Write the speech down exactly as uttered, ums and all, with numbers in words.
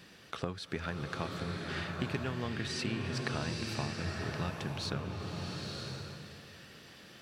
Close behind the coffin, he could no longer see his kind father who loved him so.